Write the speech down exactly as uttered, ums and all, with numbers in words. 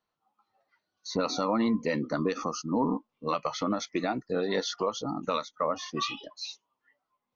Si el segon intent també fos nul, la persona aspirant quedaria exclosa de les proves físiques.